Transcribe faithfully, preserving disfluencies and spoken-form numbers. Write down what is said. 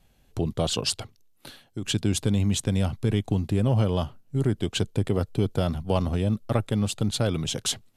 loppuun tasosta. Yksityisten ihmisten ja perikuntien ohella yritykset tekevät työtään vanhojen rakennusten säilymiseksi.